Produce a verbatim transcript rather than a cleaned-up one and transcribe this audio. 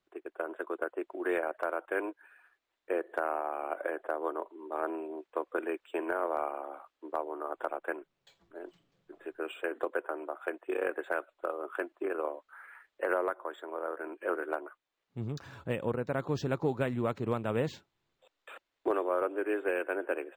etiketan antzekotatik urea ataraten, eta, eta bueno, ban topelekiena, ba, ba, bueno, ataraten. Eh? Ze topetan, ba, jentie, desagertutaren jentie, edo, edo alako izango da euren, euren lana. Uh-huh. E, horretarako zelako gailuak eroan da bez? Bueno, ba, oranduriz de danetarik ez.